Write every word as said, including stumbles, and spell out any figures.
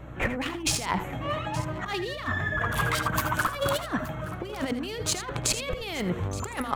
Karate Chef. Hi-ya! Hi-ya! We have a new Chop champion! Grandma